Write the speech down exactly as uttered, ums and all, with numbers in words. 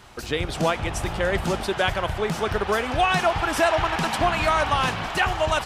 James White gets the carry, flips it back on a flea flicker to Brady. Wide open is Edelman at the twenty-yard line. Down the left